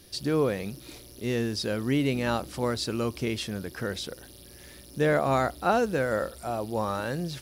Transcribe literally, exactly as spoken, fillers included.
it's doing is uh, reading out for us the location of the cursor. There are other uh, ones